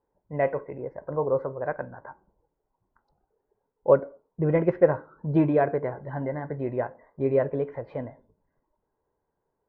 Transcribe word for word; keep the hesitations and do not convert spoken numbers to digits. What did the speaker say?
Net of TDS है, अपन को gross up वगैरह करना था। और डिविडेंड किस पे था, जीडीआर पे था, ध्यान देना यहाँ पे जीडीआर, जीडीआर के लिए एक सेक्शन है।